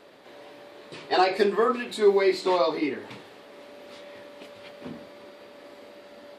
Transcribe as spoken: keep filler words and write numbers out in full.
and I converted it to a waste oil heater.